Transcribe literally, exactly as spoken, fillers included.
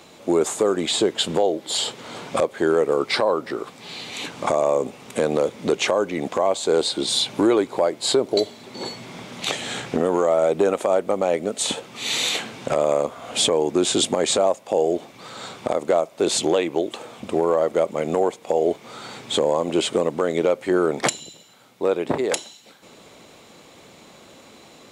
with thirty-six volts up here at our charger. Uh, and the, the charging process is really quite simple. Remember, I identified my magnets. Uh, so this is my south pole. I've got this labeled to where I've got my north pole. So I'm just going to bring it up here and let it hit.